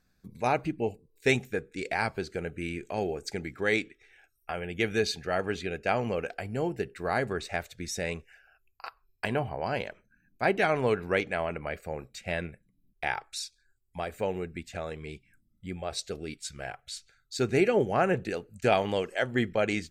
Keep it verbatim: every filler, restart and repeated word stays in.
A lot of people think that the app is going to be, oh, it's going to be great. I'm going to give this and drivers are going to download it. I know that drivers have to be saying, I know how I am. If I downloaded right now onto my phone ten apps, my phone would be telling me you must delete some apps. So they don't want to d- download everybody's